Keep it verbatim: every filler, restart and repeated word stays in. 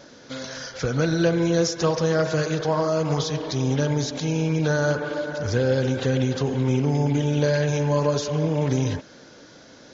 فمن لم يستطع فإطعام ستين مسكينا ذلك لتؤمنوا بالله ورسوله